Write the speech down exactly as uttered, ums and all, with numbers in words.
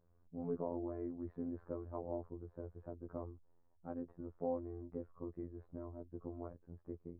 When we got away, we soon discovered how awful the surface had become. Added to the falling difficulties, the snow had become wet and sticky.